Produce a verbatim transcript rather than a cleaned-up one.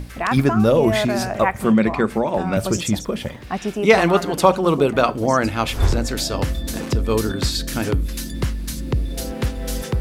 even though she's up for Medicare for All, and that's what she's pushing. Yeah, and we'll, we'll talk a little bit about Warren, how she presents herself to voters kind of